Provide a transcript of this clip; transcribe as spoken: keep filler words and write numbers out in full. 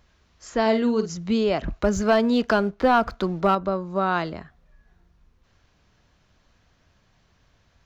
салют сбер позвони контакту баба валя